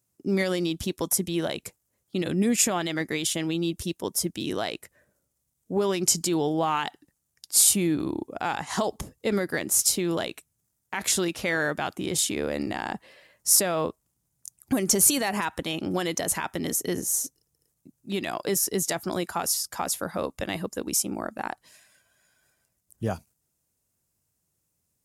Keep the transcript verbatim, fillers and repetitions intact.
merely need people to be like, you know, neutral on immigration. We need people to be like willing to do a lot to uh, help immigrants to like actually care about the issue. And uh, so when to see that happening, when it does happen is, is, you know, is, is definitely cause, cause for hope. And I hope that we see more of that. Yeah.